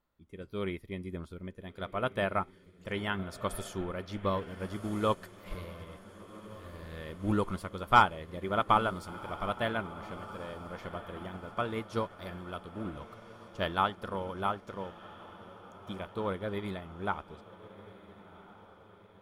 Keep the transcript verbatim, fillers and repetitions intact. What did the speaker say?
i tiratori, i tre and D devono saper mettere anche la palla a terra. Trae Young nascosto su Reggie, Bo- Reggie Bullock e eh, Bullock non sa cosa fare, gli arriva la palla, non sa mettere la palla a terra, non riesce a, mettere, non riesce a battere Young dal palleggio, è annullato Bullock, cioè l'altro, l'altro tiratore che avevi l'hai annullato.